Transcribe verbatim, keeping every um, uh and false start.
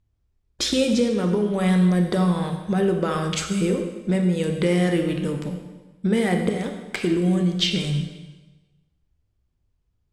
Tye jami abongwen madongo ma Lubanga ocweyo me miyo dero i wi lobo. Me adek kilwongo ni ceng.